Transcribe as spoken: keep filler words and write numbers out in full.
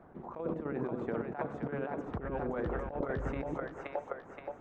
How to reduce your tax-related weight overseas.